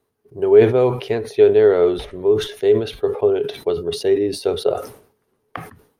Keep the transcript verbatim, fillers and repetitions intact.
Nuevo Cancionero's most famous proponent was Mercedes Sosa.